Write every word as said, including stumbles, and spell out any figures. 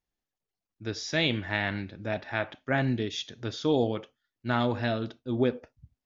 The same hand that had brandished the sword now held a whip.